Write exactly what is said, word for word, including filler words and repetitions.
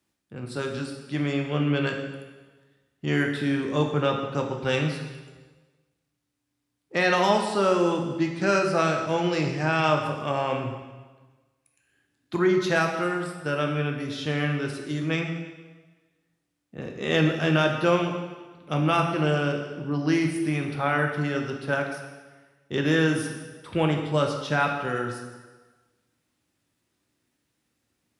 And so just give me one minute here to open up a couple things. And also, because I only have um, three chapters that I'm going to be sharing this evening, and, and I don't, I'm not going to release the entirety of the text. It is twenty plus chapters.